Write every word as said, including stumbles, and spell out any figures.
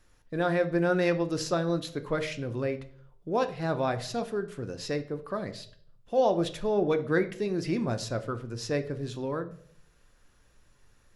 And I have been unable to silence the question of late, what have I suffered for the sake of Christ? Paul was told what great things he must suffer for the sake of his Lord.